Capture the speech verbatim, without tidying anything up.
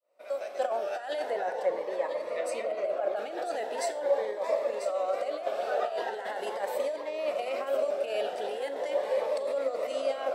Troncales de la hostelería. Sin el departamento de pisos, los, los hoteles, eh, las habitaciones es algo que el cliente todos los días